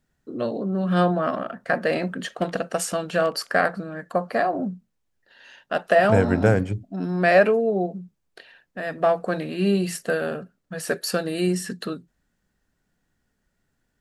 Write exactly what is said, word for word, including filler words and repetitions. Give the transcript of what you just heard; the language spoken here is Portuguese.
no, no ramo acadêmico de contratação de altos cargos, não é qualquer um. Até É um, verdade. um mero é, balconista, recepcionista e tudo.